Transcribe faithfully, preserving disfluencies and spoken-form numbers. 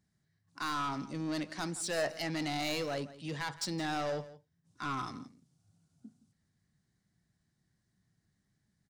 Um, and when it comes to M and A, like, you have to know, um,